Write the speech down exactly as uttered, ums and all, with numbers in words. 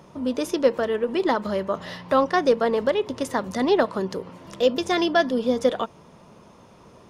विदेशी बेपार भी लाभ हेब। टंका देवा नेबारे टिके सावधानी रखंतु। एबे जानिबा दुई हजार